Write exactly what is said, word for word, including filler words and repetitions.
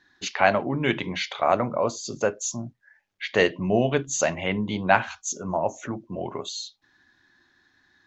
sich keiner unnötigen Strahlung auszusetzen, stellt Moritz sein Handy nachts immer auf Flugmodus.